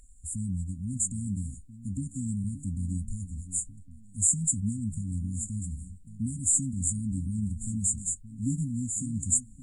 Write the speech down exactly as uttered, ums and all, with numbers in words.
Finally, that once found out, the Gecko interrupted by the apocalypse. A sense of melancholy washed over him. Not a single zombie roamed the premises, leaving no sign to